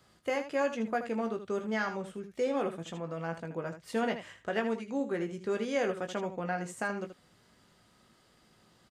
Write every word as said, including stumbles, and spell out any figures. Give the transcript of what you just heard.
Te che oggi in qualche modo torniamo sul tema, lo facciamo da un'altra angolazione, parliamo di Google, editoria, e lo facciamo con Alessandro